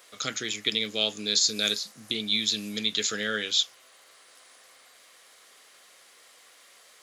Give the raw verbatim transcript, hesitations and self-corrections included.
countries are getting involved in this and that it's being used in many different areas.